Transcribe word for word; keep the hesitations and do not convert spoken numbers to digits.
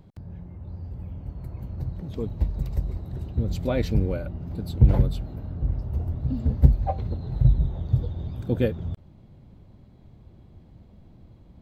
So it, you know, it's splashing wet. It's, you know, it's mm-hmm. Okay.